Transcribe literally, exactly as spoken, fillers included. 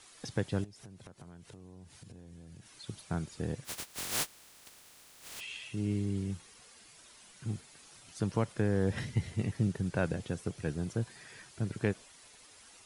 specialist în tratamentul de substanțe și sunt foarte încântat de această prezență, pentru că